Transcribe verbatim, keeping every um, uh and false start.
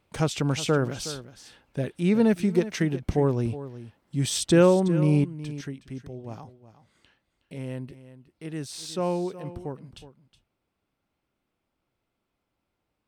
customer, customer service, service, that even that if you even get if treated, you get poorly, poorly, you still, still need, need to treat people, people well. well. And, and it is it so, is so important. important